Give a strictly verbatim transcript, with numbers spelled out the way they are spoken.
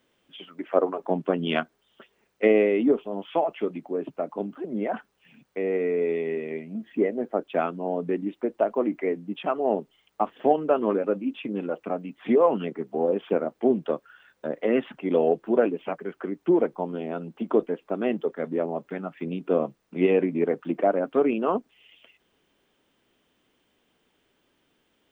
nel senso di fare una compagnia. E io sono socio di questa compagnia e insieme facciamo degli spettacoli che, diciamo, affondano le radici nella tradizione, che può essere appunto eh, Eschilo oppure le Sacre Scritture come Antico Testamento, che abbiamo appena finito ieri di replicare a Torino.